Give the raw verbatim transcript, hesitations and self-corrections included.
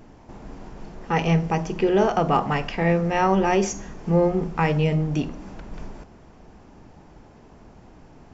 I Am particular about My Caramelized Maui Onion Dip